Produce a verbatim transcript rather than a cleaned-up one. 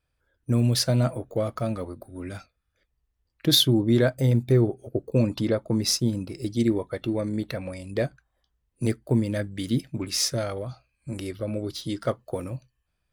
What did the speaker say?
n'omusana okwaka nga bwe gubula. Tusuubira empewo okukuntira ku misinde egiri wakati wa mita mwenda ne kkumi na bbiri buli ssaawa ng'eva mu bukiikakkono